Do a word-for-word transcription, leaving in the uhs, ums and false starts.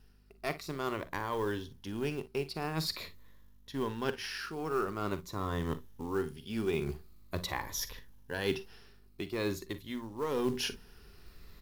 X amount of hours doing a task to a much shorter amount of time reviewing a task, right? Because if you wrote